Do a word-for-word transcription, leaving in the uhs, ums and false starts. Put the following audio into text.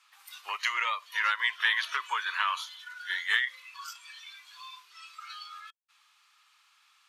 We'll do it up, you know what I mean? Vegas Pit Boys in house. Yeah, yeah.